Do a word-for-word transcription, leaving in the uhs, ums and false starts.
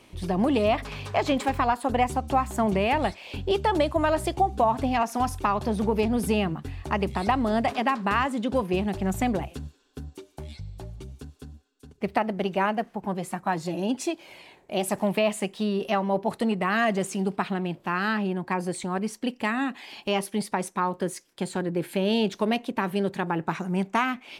da mulher, e a gente vai falar sobre essa atuação dela e também como ela se comporta em relação às pautas do governo Zema. A deputada Amanda é da base de governo aqui na Assembleia. Deputada, obrigada por conversar com a gente. Essa conversa aqui é uma oportunidade, assim, do parlamentar e, no caso da senhora, explicar é, as principais pautas que a senhora defende, como é que está vindo o trabalho parlamentar.